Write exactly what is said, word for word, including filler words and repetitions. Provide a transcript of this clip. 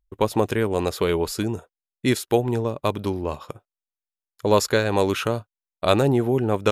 посмотрела на своего сына и вспомнила Абдуллаха. Лаская малыша, она невольно вдохнула